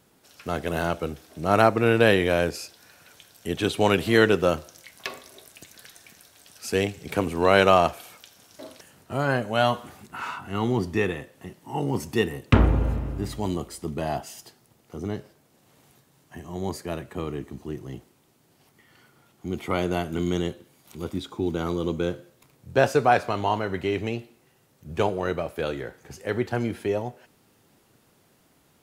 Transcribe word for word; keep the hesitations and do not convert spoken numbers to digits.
Not gonna happen. Not happening today, you guys. It just won't adhere to the, see, it comes right off. All right, well, I almost did it. I almost did it. This one looks the best, doesn't it? I almost got it coated completely. I'm gonna try that in a minute. Let these cool down a little bit. Best advice my mom ever gave me, don't worry about failure. Because every time you fail,